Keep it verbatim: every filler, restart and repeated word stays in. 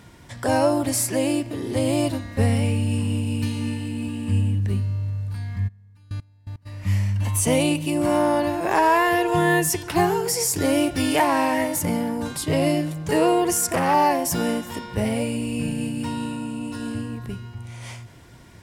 Go to sleep a little baby. I'll take you on a ride once you close your sleepy eyes, and we'll drift through the skies with the baby.